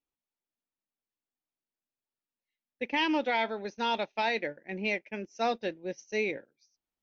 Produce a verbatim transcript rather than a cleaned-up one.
The camel driver was not a fighter, and he had consulted with seers.